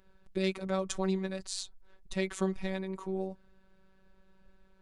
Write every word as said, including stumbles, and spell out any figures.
Bake about twenty minutes. Take from pan and cool.